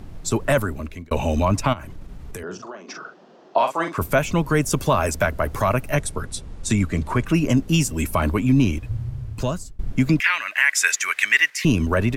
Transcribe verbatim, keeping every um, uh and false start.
so everyone can go home on time. There's Grainger, offering professional-grade supplies backed by product experts so you can quickly and easily find what you need. Plus, you can count on access to a committed team ready to